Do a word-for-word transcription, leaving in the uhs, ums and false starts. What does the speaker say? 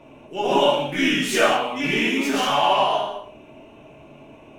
望陛下明察。